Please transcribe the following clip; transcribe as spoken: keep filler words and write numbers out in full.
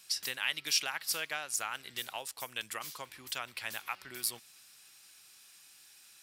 Denn einige Schlagzeuger sahen in den aufkommenden Drumcomputern keine Ablösung